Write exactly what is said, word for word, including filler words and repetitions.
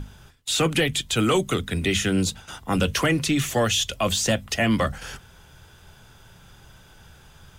subject to local conditions on the twenty-first of September.